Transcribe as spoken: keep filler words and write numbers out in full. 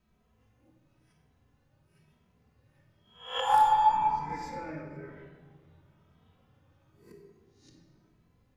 Next guy up there.